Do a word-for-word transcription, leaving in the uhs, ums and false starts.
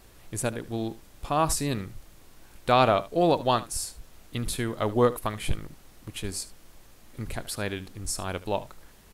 is that it will pass in data all at once into a work function, which is encapsulated inside a block.